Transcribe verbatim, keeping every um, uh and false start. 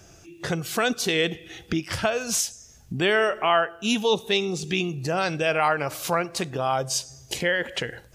confronted because there are evil things being done that are an affront to God's character.